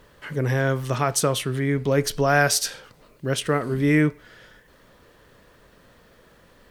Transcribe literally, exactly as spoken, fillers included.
I'm going to have the hot sauce review, Blake's Blast restaurant review.